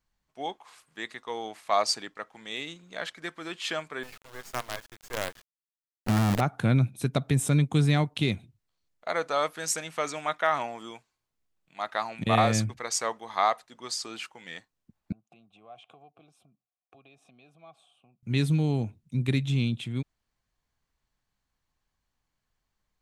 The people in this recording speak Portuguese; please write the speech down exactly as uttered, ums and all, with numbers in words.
pouco, ver o que, que eu faço ali pra comer e acho que depois eu te chamo pra gente conversar mais. O que, que você acha? Ah, bacana. Você tá pensando em cozinhar o quê? Cara, eu tava pensando em fazer um macarrão, viu? Um macarrão É, básico pra ser algo rápido e gostoso de comer. entendi. Eu acho que eu vou por esse, por esse mesmo assunto, mesmo ingrediente, viu?